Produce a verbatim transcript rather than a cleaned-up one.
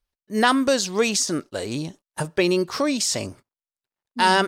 numbers recently have been increasing. Mm. Um,